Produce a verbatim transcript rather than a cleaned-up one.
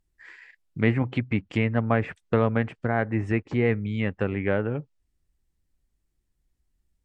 Mesmo que pequena, mas pelo menos pra dizer que é minha, tá ligado?